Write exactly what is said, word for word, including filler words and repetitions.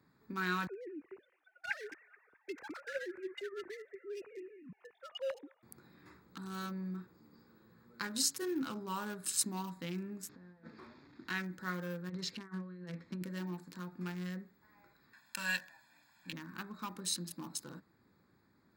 My audio. Um, I've just done a lot of small things that I'm proud of. I just can't really like think of them off the top of my head. But yeah, I've accomplished some small stuff.